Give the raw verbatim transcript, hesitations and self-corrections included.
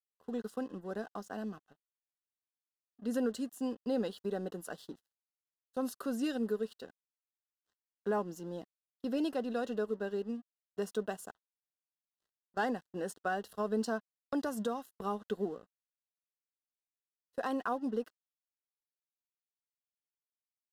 Kugel gefunden wurde, aus einer Mappe. Diese Notizen nehme ich wieder mit ins Archiv. Sonst kursieren Gerüchte. Glauben Sie mir, je weniger die Leute darüber reden, desto besser. Weihnachten ist bald, Frau Winter, und das Dorf braucht Ruhe. Für einen Augenblick